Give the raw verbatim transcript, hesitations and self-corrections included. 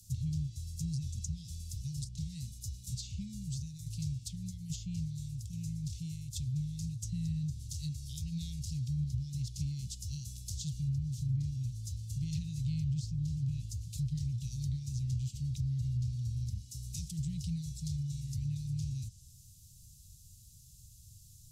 who who's at the top. That was quiet. It's huge that I can turn my machine on, put it on pH of nine to ten, and automatically bring my body's pH up. It's just been wonderful to be able to be ahead of the game just a little bit comparative to other guys that are just drinking regular bottled water. After drinking alkaline water, I now know that